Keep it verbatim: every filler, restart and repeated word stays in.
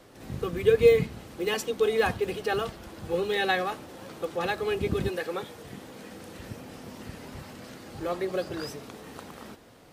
तो वीडियो के विनाश की पूरी आके देखी चलो बहुत मजा लगवा। तो पहला कमेंट के कर देखमा ब्लॉग पर खुल से